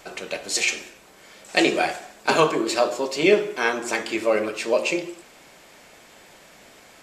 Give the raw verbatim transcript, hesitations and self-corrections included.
under a deposition. Anyway, I hope it was helpful to you, and thank you very much for watching.